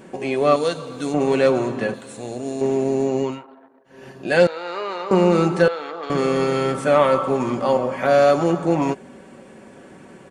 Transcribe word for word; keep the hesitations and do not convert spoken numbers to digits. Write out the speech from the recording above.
وودوا لو تكفرون لن تنفعكم أرحامكم